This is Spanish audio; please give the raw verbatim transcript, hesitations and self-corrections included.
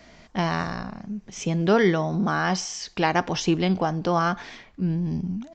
uh, siendo lo más clara posible en cuanto a um,